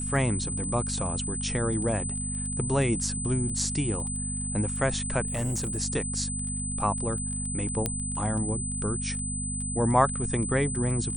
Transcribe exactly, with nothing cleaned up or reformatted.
frames of their bucksaws were cherry red, the blades blued steel, and the fresh-cut ends of the sticks, poplar, maple, ironwood, birch, were marked with engraved rings of